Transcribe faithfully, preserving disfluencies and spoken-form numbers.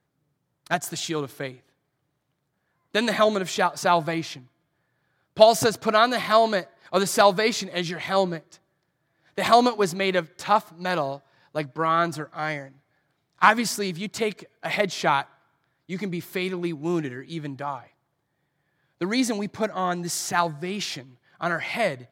That's the shield of faith. Then the helmet of salvation. Paul says, put on the helmet or the salvation as your helmet. The helmet was made of tough metal like bronze or iron. Obviously, if you take a headshot, you can be fatally wounded or even die. The reason we put on this salvation on our head